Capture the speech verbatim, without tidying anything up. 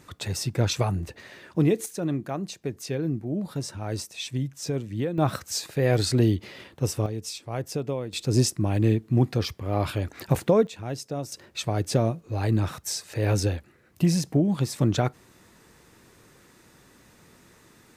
Jessica Schwand. Und jetzt zu einem ganz speziellen Buch. Es heißt Schweizer Weihnachtsversli. Das war jetzt Schweizerdeutsch. Das ist meine Muttersprache. Auf Deutsch heißt das Schweizer Weihnachtsverse. Dieses Buch ist von Jacques